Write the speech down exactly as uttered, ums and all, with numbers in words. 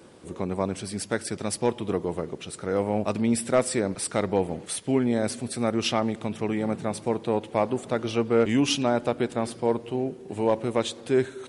wykonywany przez Inspekcję Transportu Drogowego, przez Krajową Administrację Skarbową. Wspólnie z funkcjonariuszami kontrolujemy transporty odpadów, tak żeby już na etapie transportu wyłapywać tych,